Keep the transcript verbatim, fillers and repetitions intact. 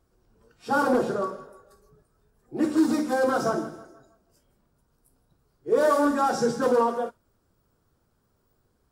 Sharmashra, Nikki ji कहना सारी, ये ऊर्जा सिस्टम बनाकर